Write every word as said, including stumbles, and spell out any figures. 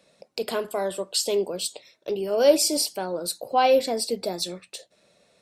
The campfires were extinguished, and the oasis fell as quiet as the desert.